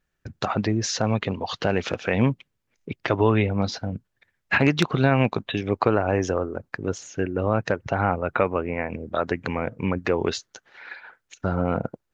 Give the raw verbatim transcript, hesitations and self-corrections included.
تحضير السمك المختلفة، فاهم؟ الكابوريا مثلا. الحاجات دي كلها ما كنتش باكلها، عايز اقول لك، بس اللي هو اكلتها على كبر يعني بعد الج- ما ما اتجوزت.